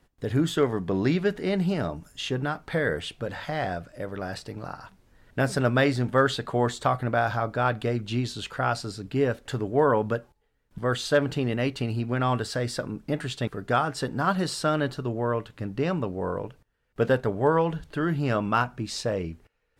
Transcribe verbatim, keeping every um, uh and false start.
that whosoever believeth in him should not perish, but have everlasting life. That's an amazing verse, of course, talking about how God gave Jesus Christ as a gift to the world. But verse seventeen and eighteen, he went on to say something interesting. For God sent not his Son into the world to condemn the world, but that the world through him might be saved.